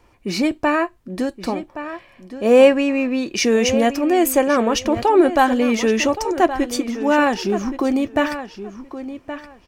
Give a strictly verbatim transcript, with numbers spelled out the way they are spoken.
J'ai pas de ton. Pas de eh oui, oui, oui, je, je m'y attendais à celle-là. Je, Moi, je t'entends me parler. Je, j'entends ta petite voix. Je vous connais par... Je vous connais par...